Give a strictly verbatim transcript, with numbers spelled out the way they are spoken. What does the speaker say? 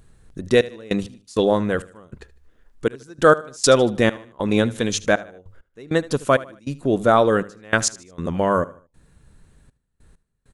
The dead lay in heaps along their front. But as the darkness settled down on the unfinished battle, they meant to fight with equal valor and tenacity on the morrow.